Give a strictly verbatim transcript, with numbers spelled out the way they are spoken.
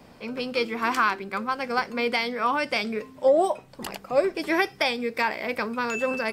影片記住喺下邊撳翻得個 like， 未訂閱我可以訂閱我同埋佢，記住喺訂閱隔離咧撳翻個鐘仔。